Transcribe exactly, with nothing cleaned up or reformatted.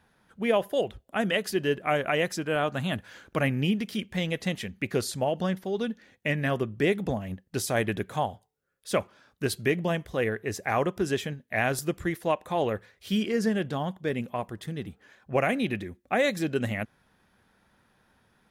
We all fold. I'm exited. I, I exited out of the hand, but I need to keep paying attention because small blind folded and now the big blind decided to call. So this big blind player is out of position as the pre-flop caller. He is in a donk betting opportunity. What I need to do, I exited the hand.